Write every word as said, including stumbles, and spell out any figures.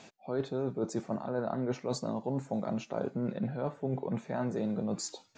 Heute wird sie von allen angeschlossenen Rundfunkanstalten in Hörfunk und Fernsehen genutzt.